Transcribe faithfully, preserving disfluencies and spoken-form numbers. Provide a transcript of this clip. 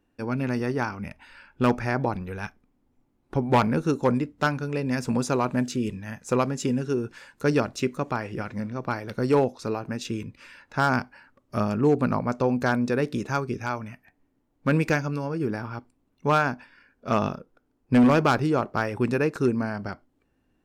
แต่ว่าในระยะยาวเนี่ยเราแพ้บ่อนอยู่แล้วพอบ่อนก็คือคนที่ตั้งเครื่องเล่นเนี้ยสมมุติสล็อตแมชชีนนะสล็อตแมชชีนก็คือก็หยอดชิปเข้าไปหยอดเงินเข้าไปแล้วก็โยกสล็อตแมชชีนถ้าเอ่อรูปมันออกมาตรงกันจะได้กี่เท่ากี่เท่าเนี่ยมันมีการคำนวณไว้อยู่แล้วครับว่าเอ่อหนึ่งร้อยบาทที่หยอดไปคุณจะได้คืนมาแบบ